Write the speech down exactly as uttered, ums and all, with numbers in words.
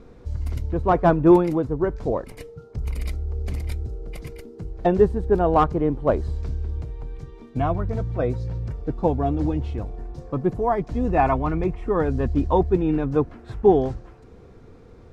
just like I'm doing with the ripcord. And this is going to lock it in place. Now we're going to place the Cobra on the windshield. But before I do that, I want to make sure that the opening of the spool